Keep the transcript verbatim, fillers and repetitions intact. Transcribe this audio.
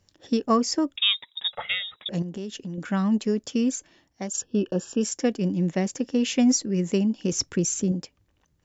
He also engaged in ground duties as he assisted in investigations within his precinct.